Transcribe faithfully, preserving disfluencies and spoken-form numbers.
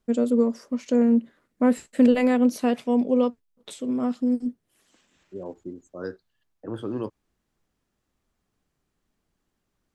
Mir da sogar auch vorstellen, mal für einen längeren Zeitraum Urlaub zu machen. Ja, auf jeden Fall. Da muss man nur noch